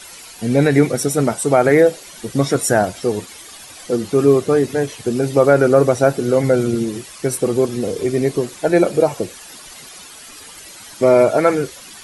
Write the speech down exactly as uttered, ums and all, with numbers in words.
ان انا اليوم اساسا محسوب عليا اتناشر ساعه شغل. قلت له طيب ماشي، بالنسبه بقى للاربع ساعات اللي هم الاكسترا دول ايه دنيتهم؟ قال لي لا براحتك. فانا